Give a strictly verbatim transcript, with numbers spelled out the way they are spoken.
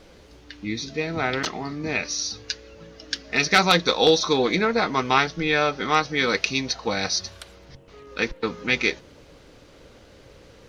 Use the damn ladder on this. And it's got like the old school, you know what that reminds me of? It reminds me of like King's Quest. Like to make it